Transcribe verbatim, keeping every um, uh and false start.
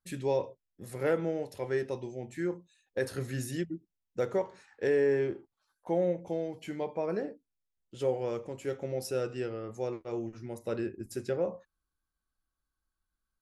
tu dois vraiment travailler ta devanture, être visible, d'accord? Et quand, quand tu m'as parlé, genre euh, quand tu as commencé à dire euh, voilà où je m'installais, et cetera,